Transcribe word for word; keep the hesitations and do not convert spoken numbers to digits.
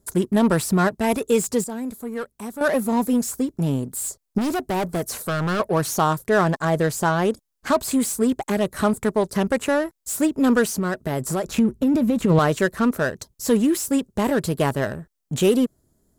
Sleep Number Smart Bed is designed for your ever-evolving sleep needs. Need a bed that's firmer or softer on either side? Helps you sleep at a comfortable temperature? Sleep Number Smart Beds let you individualize your comfort, so you sleep better together. J D